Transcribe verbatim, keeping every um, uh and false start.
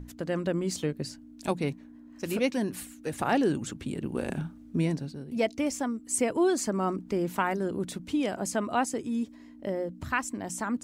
efter dem, der mislykkes. Okay, så det er virkelig en fejlede utopier, du er mere interesseret i? Ja, det som ser ud som om det er fejlede utopier, og som også i øh, pressen er samt